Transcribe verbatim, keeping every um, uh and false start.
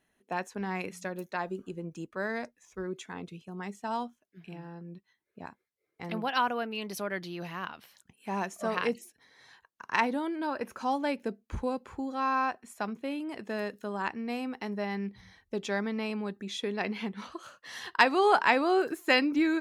That's when I started diving even deeper through trying to heal myself. Mm-hmm. And yeah. And, and what autoimmune disorder do you have? Yeah. So it's, I don't know. It's called like the Purpura something, the, the Latin name. And then the German name would be Schönlein Henoch. I will, I will send you